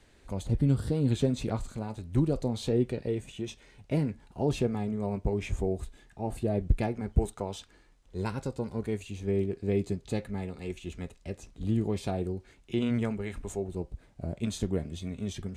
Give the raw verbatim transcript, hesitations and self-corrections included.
Heb je nog geen recensie achtergelaten? Doe dat dan zeker eventjes. En als jij mij nu al een poosje volgt, of jij bekijkt mijn podcast, laat dat dan ook eventjes weten. Tag mij dan eventjes met at Leroy Seidel in jouw bericht bijvoorbeeld op uh, Instagram. Dus in de Instagram